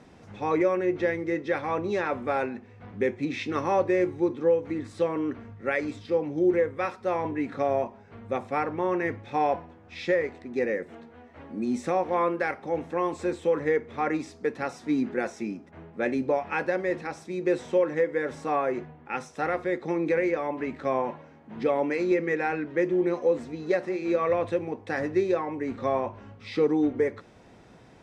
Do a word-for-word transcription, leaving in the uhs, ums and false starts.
پایان جنگ جهانی اول به پیشنهاد وودرو ویلسون رئیس جمهور وقت آمریکا و فرمان پاپ شکل گرفت. میثاق آن در کنفرانس صلح پاریس به تصویب رسید، ولی با عدم تصویب صلح ورسای از طرف کنگره آمریکا، جامعه ملل بدون عضویت ایالات متحده آمریکا شروع به